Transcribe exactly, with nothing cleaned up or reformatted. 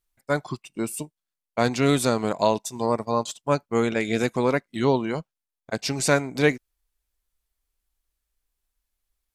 kurtuluyorsun. Bence o yüzden böyle altın dolar falan tutmak böyle yedek olarak iyi oluyor. Yani çünkü sen direkt